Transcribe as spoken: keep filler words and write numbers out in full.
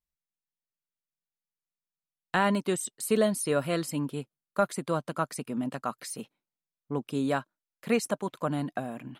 Äänitys Silensio Helsinki kaksituhattakaksikymmentäkaksi. Lukija Krista Putkonen Örn.